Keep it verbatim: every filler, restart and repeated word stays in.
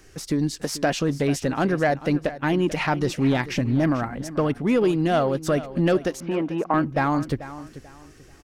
students, especially based in undergrad, think that I need to have this reaction memorized. But like really, no, it's like note that C and D aren't balanced.